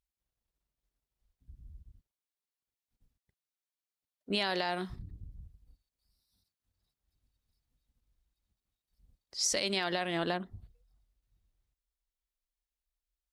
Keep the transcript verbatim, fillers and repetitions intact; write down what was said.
Ni hablar. Sí, ni hablar, ni hablar.